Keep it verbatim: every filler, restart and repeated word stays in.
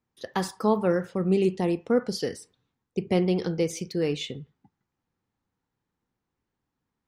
as cover for military purposes, depending on the situation.